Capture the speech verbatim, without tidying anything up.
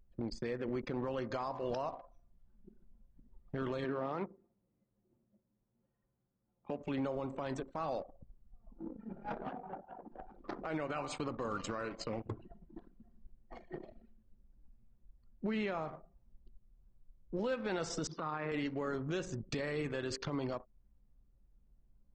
he said, that we can really gobble up here later on. Hopefully no one finds it foul. I know that was for the birds, right? So we uh, live in a society where this day that is coming up